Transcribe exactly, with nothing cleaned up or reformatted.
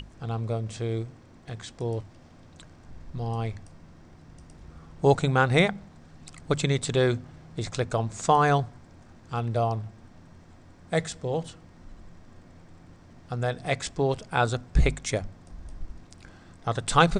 and I'm going to export my walking man here. What you need to do is click on File and on Export, and then export as a picture. Now the type of